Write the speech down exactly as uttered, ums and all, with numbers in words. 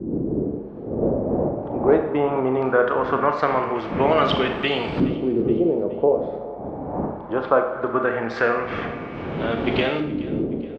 Great being meaning that also not someone who's born as great being. With the beginning, of course. Just like the Buddha himself uh, began. began, began.